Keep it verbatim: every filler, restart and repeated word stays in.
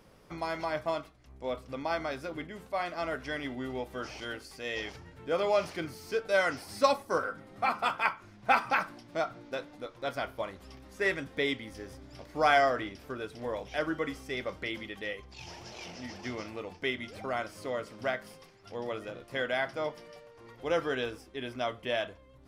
My My hunt, but the My Mys that we do find on our journey, we will for sure save. The other ones can sit there and suffer. that, that, that's not funny. Saving babies is a priority for this world. Everybody save a baby today. You're doing little baby Tyrannosaurus Rex, or what is that, a pterodactyl? Whatever it is, it is now dead.